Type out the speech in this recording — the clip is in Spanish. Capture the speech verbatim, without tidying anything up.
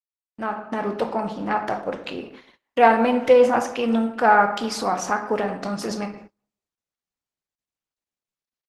Naruto con Hinata, porque realmente Sasuke nunca quiso a Sakura, entonces me